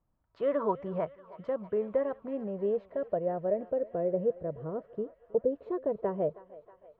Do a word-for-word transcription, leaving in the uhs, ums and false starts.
चिढ़ होती है जब बिल्डर अपने निवेश का पर्यावरण पर पड़ रहे प्रभाव की उपेक्षा करता है।